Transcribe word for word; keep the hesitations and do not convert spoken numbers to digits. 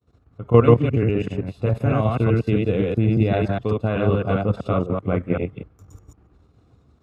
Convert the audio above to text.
According to tradition, Stephen also received the ecclesiastical title of Apostolic Legate.